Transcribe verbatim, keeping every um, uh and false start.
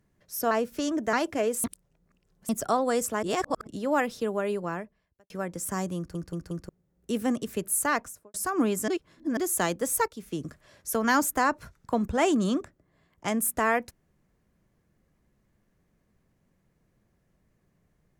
So I think in my case, it's always like, yeah, you are here where you are, but you are deciding to, to, to, to even if it sucks for some reason, you decide the sucky thing. So now stop complaining and start